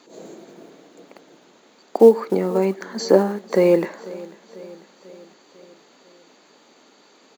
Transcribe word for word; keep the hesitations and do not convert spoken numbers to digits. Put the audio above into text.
кухня война за отель